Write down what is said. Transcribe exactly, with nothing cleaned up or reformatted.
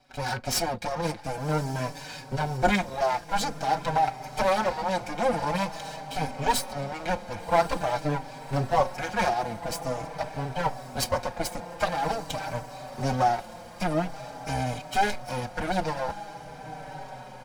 che anche se ultimamente non, non brilla così tanto, ma creano momenti di unione che lo streaming, per quanto pratico, non può ricreare in questi, appunto, rispetto a questi canali in chiaro della tivù eh, che eh, prevedono